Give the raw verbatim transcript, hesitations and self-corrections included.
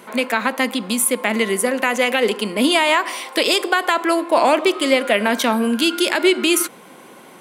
ने कहा था कि बीस से पहले रिजल्ट आ जाएगा, लेकिन नहीं आया। तो एक बात आप लोगों को और भी क्लियर करना चाहूँगी कि अभी बीस